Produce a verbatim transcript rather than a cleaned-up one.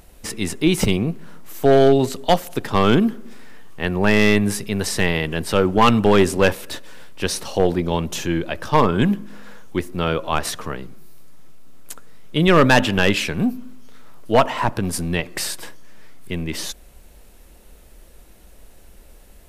is eating falls off the cone and lands in the sand. And so one boy is left just holding on to a cone with no ice cream. In your imagination, what happens next in this story?